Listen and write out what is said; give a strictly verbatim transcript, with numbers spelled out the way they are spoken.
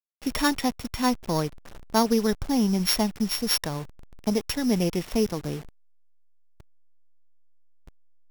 He contracted typhoid while we were playing in San Francisco, and it terminated fatally.